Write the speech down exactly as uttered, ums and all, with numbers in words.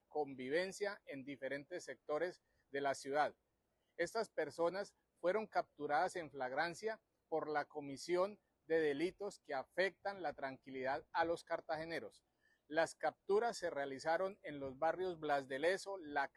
convivencia en diferentes sectores de la ciudad. Estas personas fueron capturadas en flagrancia por la comisión de delitos que afectan la tranquilidad a los cartageneros. Las capturas se realizaron en los barrios Blas de Lezo, La